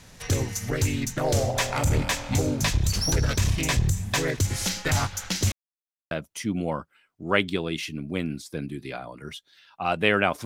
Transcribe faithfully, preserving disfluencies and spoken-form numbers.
The radar, I make moves. Twitter can't break the style. Have two more regulation wins than do the Islanders. Uh, they are now